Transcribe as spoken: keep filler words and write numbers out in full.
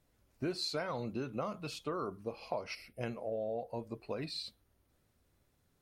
This sound did not disturb the hush and awe of the place.